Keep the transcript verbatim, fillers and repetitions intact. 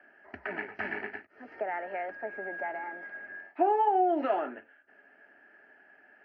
Let's get out of here. This place is a dead end. Hold on!